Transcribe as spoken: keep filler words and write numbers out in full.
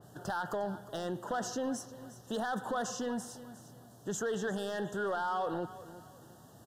tackle. And questions, if you have questions, just raise your hand throughout and we'll